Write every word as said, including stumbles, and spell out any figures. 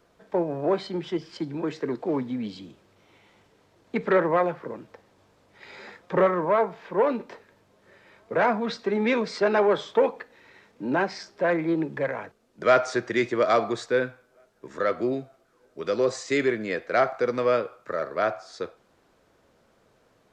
по восемьдесят седьмой стрелковой дивизии и прорвала фронт. Прорвав фронт, враг устремился на восток, на Сталинград. двадцать третьего августа врагу удалось севернее Тракторного прорваться